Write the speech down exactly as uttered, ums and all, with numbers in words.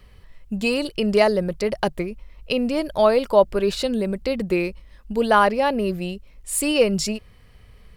ਗੇਲ India limited ਅਤੇ Indian oil corporation limited ਦੇ ਬੁਲਾਰਿਆਂ ਨੇ ਵੀ ਸੀ ਐੱਨ ਜੀ